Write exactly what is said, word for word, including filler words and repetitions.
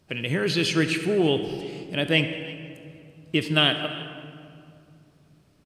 But here's this rich fool, and I think, if not